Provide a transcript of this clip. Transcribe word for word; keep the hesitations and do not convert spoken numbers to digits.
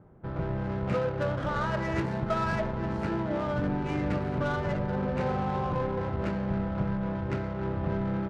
But the hardest fight is the one you fight alone.